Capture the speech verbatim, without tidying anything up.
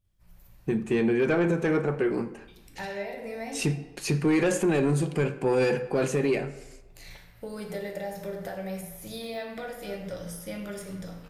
Entiendo. Yo también te tengo otra pregunta. A ver, dime. Si, si pudieras tener un superpoder, ¿cuál sería? Uy, teletransportarme cien por ciento, cien por ciento.